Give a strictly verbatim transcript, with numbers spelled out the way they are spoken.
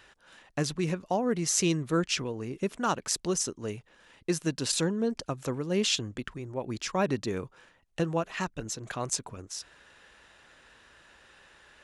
as we have already seen virtually, if not explicitly, is the discernment of the relation between what we try to do and what happens in consequence.